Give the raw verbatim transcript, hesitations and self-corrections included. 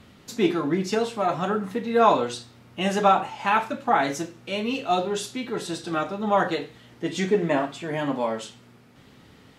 Speaker retails for about one hundred fifty dollars and is about half the price of any other speaker system out there in the market that you can mount to your handlebars.